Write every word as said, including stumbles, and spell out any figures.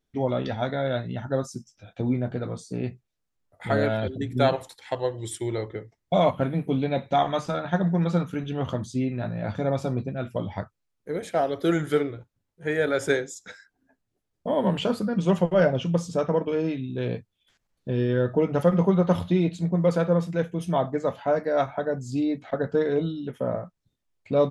ولا اي حاجه، يعني هي حاجه بس تحتوينا كده بس ايه. حاجة آه تخليك تعرف تتحرك بسهولة وكده. اه خارجين كلنا بتاع مثلا حاجه بتكون مثلا في رينج مية وخمسين، يعني اخرها مثلا مئتين الف ولا حاجه. يا باشا على طول الفيرنا هي الأساس. اه ما مش عارف صدقني بظروفها بقى، يعني اشوف بس ساعتها برضو ايه ال- إيه كل انت فاهم ده كل ده تخطيط، ممكن بقى ساعتها بس تلاقي فلوس معجزه في حاجه، حاجه تزيد حاجه تقل، فتلاقي